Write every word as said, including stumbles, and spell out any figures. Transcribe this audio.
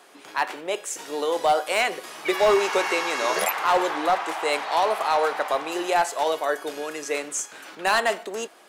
at Mix Global. And before we continue, no, I would love to thank all of our kapamilyas, all of our Kumonizens na nag-tweet